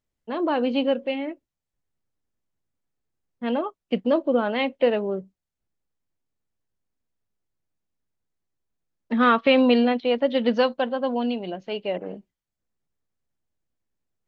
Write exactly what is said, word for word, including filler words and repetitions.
ना भाभी जी घर पे हैं। है ना, कितना पुराना एक्टर है वो। हाँ, फेम मिलना चाहिए था, जो डिजर्व करता था वो नहीं मिला, सही कह रहे हो।